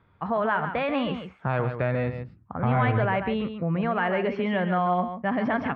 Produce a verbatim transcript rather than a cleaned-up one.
后浪 Dennis， 嗨，我是 Dennis。好，另外一个来宾，我们又来了一个新人哦，那很想抢